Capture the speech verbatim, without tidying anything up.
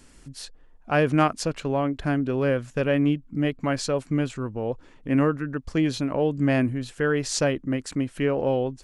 I have not such a long time to live that I need make myself miserable in order to please an old man whose very sight makes me feel old.